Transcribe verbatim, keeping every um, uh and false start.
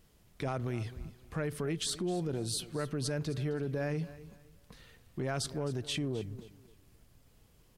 God, we pray for each school that is represented here today. We ask, Lord, that you would